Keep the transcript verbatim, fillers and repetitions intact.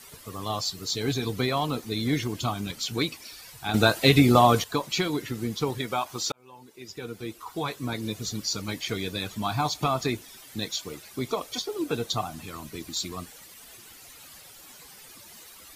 for the last of the series. It'll be on at the usual time next week, and that Eddie Large gotcha, which we've been talking about for so long, is going to be quite magnificent, so make sure you're there for my house party next week. We've got just a little bit of time here on B B C One.